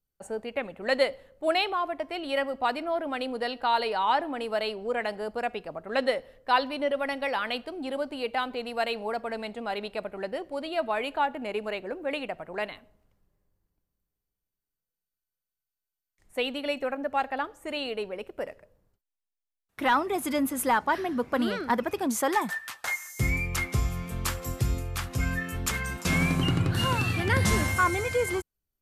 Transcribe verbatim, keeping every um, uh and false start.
அரசு திட்டமிட்டுள்ளது. புனே மாவட்டத்தில் இரவு பதினோரு மணி முதல் காலை ஆறு மணி வரை ஊரடங்கு பிறப்பிக்கப்பட்டுள்ளது. கல்வி நிறுவனங்கள் அனைத்தும் இருபத்தி எட்டாம் தேதி வரை மூடப்படும் என்றும் அறிவிக்கப்பட்டுள்ளது. புதிய வழிகாட்டு நெறிமுறைகளும் வெளியிடப்பட்டுள்ளன. செய்திகளை தொடர்ந்து பார்க்கலாம் சிறிய இடைவெளிக்கு பிறகு. கிரவுன் ரெசிடென்சிஸ்ல அபார்ட்மெண்ட் புக் பண்ணி அத பத்தி கொஞ்சம் சொல்ல. என்னாச்சு? அம்யூனிட்டிஸ்